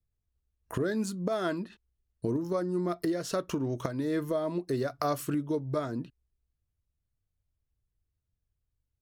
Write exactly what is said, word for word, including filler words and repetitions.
Cranes Band oluvannyuma eyasatuluuka n'evaamu eya Afrigo Band